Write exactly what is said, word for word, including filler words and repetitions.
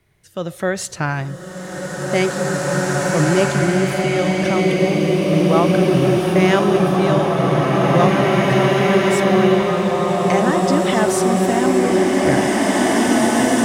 For the first time, thank you for making me feel comfortable and welcome, and my family feel welcome and comfortable this morning. And I do have some family here.